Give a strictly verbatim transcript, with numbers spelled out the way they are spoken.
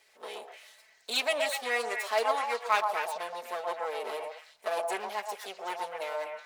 Even just hearing the title of your podcast made me feel liberated, that I didn't have to keep living there